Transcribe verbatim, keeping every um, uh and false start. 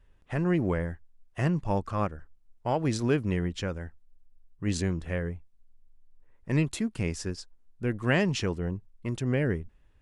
Henry Ware and Paul Cotter always lived near each other, resumed Harry. And in two cases, their grandchildren intermarried.